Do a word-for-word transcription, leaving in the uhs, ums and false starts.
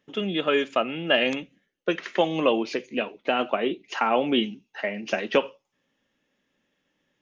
中意去粉嶺碧峰路食油炸鬼、炒麵、艇仔粥。